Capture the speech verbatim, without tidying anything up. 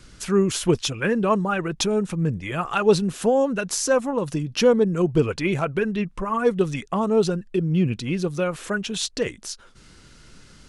Through Switzerland, on my return from India, I was informed that several of the German nobility had been deprived of the honours and immunities of their French estates.